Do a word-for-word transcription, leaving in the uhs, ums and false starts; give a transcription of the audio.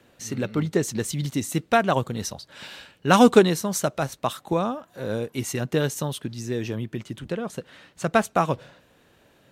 C'est de la politesse, c'est de la civilité, c'est pas de la reconnaissance. La reconnaissance, ça passe par quoi ? euh, Et c'est intéressant ce que disait Jérémy Pelletier tout à l'heure. Ça, ça passe par